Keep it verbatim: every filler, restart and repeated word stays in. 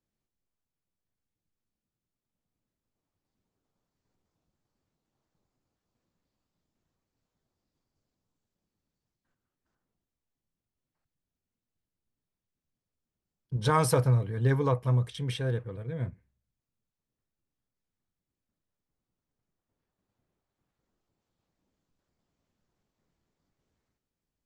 Can satın alıyor. Level atlamak için bir şeyler yapıyorlar değil mi?